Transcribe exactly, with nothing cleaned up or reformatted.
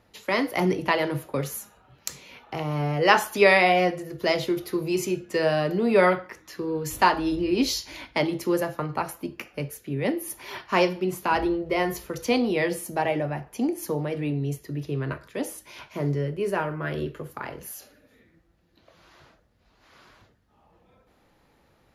France, and Italian, of course. Uh, last year I had the pleasure to visit uh, New York to study English, and it was a fantastic experience. I have been studying dance for ten years, but I love acting, so my dream is to become an actress, and uh, these are my profiles.